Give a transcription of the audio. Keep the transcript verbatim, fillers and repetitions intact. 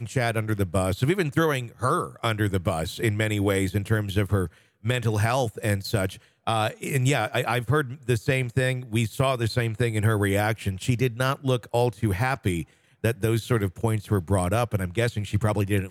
Chad under the bus, of even throwing her under the bus in many ways in terms of her mental health and such. Uh, and yeah, I, I've heard the same thing. We saw the same thing in her reaction. She did not look all too happy that those sort of points were brought up. And I'm guessing she probably didn't